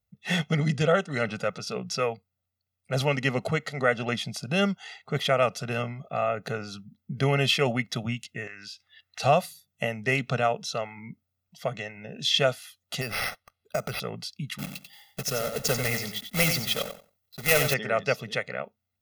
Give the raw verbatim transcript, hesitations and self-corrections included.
when we did our three hundredth episode. So I just wanted to give a quick congratulations to them, quick shout out to them, because uh, doing this show week to week is tough, and they put out some fucking chef kiss episodes each week. It's a it's an amazing amazing show. So if you haven't checked it out, definitely check it out.